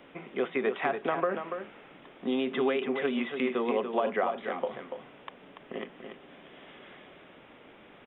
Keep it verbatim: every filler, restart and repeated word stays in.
you'll see the test number. You need to wait until you see the little blood drop symbol.